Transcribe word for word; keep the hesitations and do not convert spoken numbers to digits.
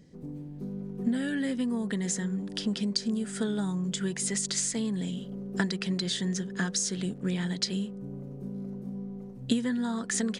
No living organism can continue for long to exist sanely under conditions of absolute reality. Even larks and